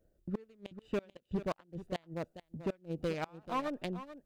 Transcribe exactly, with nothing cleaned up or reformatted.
really make sure that people understand what journey they are on and